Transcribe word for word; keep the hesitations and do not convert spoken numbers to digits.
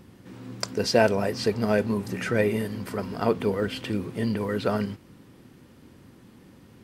the satellite signal. I've moved the tray in from outdoors to indoors on